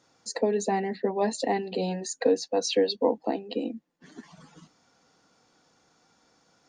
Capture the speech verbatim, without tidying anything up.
He is co-designer for West End Games' Ghostbusters role-playing game.